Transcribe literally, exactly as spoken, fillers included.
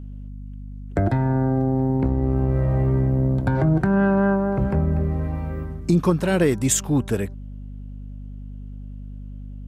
Incontrare e discutere